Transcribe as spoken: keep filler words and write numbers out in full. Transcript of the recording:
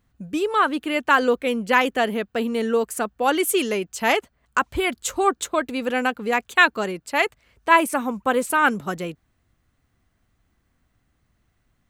बीमा विक्रेता लोकनि जाहि तरहेँ पहिने लोकसँ पॉलिसी लैत छथि आ फेर छोट छोट विवरणक व्याख्या करैत छथि ताहिसँ हम परेशान भऽ जाइत छी।